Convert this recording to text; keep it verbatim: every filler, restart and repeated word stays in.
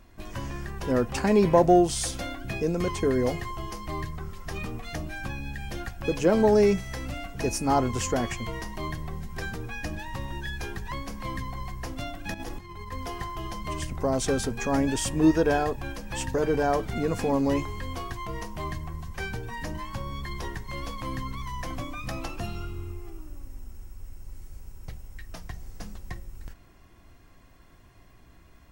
There are tiny bubbles in the material, but generally it's not a distraction. Just a process of trying to smooth it out, spread it out uniformly.